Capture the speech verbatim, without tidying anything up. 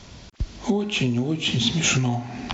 очень очень смешно.